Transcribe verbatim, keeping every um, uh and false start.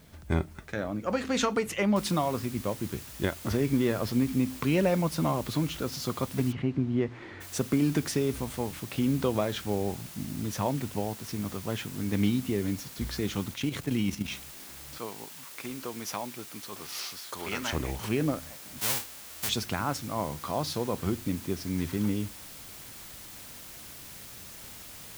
Ja. Keine Ahnung. Aber ich bin schon ein bisschen emotionaler, seit ich Papi bin. Ja. Also irgendwie, also nicht, nicht brüllen emotional, aber sonst, also so, gerade wenn ich irgendwie so Bilder sehe von, von, von Kindern, weißt, die misshandelt worden sind, oder weißt, in den Medien, wenn du so Zeug siehst, oder Geschichten liest, so Kinder misshandelt und so, das, das früher, schon noch. Früher, ja, hast du das gelesen? Ah, krass, oder? Aber heute nimmt das irgendwie viel mehr.